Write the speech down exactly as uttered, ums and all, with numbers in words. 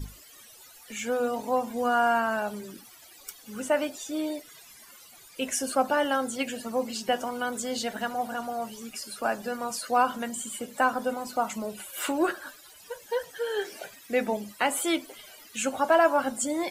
je revois vous savez qui, et que ce soit pas lundi, que je sois pas obligée d'attendre lundi, j'ai vraiment vraiment envie que ce soit demain soir, même si c'est tard demain soir, je m'en fous. Mais bon, ah si, je crois pas l'avoir dit,